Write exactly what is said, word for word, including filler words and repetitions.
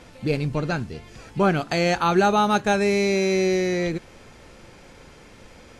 Bien, importante. Bueno, eh, hablaba Maca de...